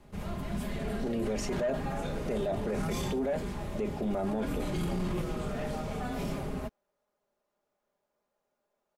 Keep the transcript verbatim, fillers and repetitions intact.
Universidad de la Prefectura de Kumamoto.